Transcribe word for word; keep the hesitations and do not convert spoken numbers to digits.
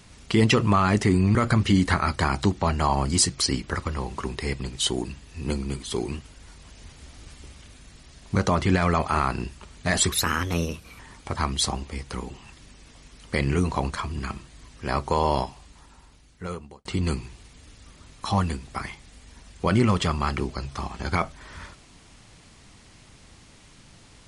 เขียนจดหมายถึงพระคัมภีร์ทางอากาศตู้ปนยี่สิบสี่พระโขนงกรุงเทพหนึ่งศูนย์หนึ่งหนึ่งศูนย์เมื่อตอนที่แล้วเราอ่านและศึกษาในพระธรรมสองเปโตรเป็นเรื่องของคำนำแล้วก็เริ่มบทที่หนึ่งข้อหนึ่งไปวันนี้เราจะมาดูกันต่อนะครับ